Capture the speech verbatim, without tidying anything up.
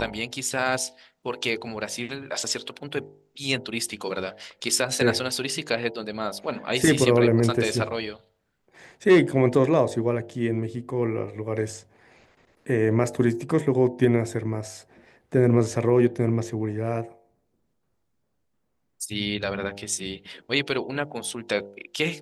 También quizás porque como Brasil hasta cierto punto es bien turístico, ¿verdad? Quizás en las Sí, zonas turísticas es donde más, bueno, ahí sí, sí siempre hay probablemente bastante sí. desarrollo. Sí, como en todos lados, igual aquí en México los lugares eh, más turísticos luego tienden a ser más, tener más desarrollo, tener más seguridad. Sí, la verdad que sí. Oye, pero una consulta, ¿qué